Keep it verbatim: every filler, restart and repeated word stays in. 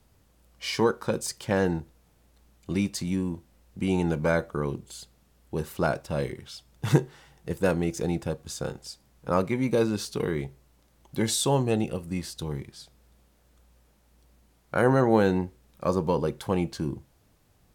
shortcuts can lead to you being in the back roads with flat tires, if that makes any type of sense. And I'll give you guys a story. There's so many of these stories. I remember when I was about like twenty-two,